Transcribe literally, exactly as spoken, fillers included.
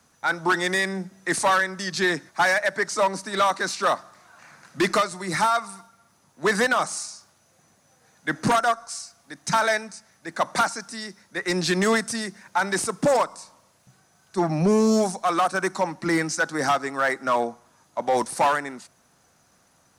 and bringing in a foreign D J, hire Epic Song Steel Orchestra, because we have within us the products, the talent, the capacity, the ingenuity, and the support to move a lot of the complaints that we're having right now about foreign influence.